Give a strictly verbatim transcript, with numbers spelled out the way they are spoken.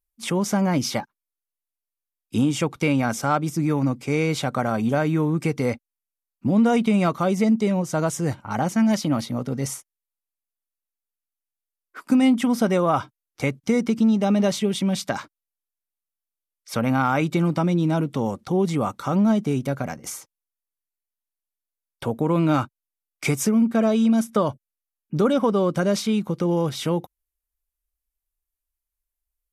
調査会社。飲食店やサービス業の経営者から依頼を受けて、問題点や改善点を探す荒探しの仕事です。覆面調査では徹底的にダメ出しをしました。それが相手のためになると当時は考えていたからです。ところが、結論から言いますと、どれほど正しいことを証拠